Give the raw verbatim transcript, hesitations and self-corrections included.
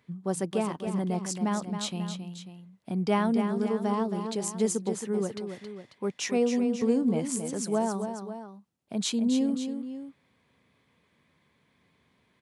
was a gap in the next mountain chain, and down in the little valley just visible through it were trailing blue mists as well, and she knew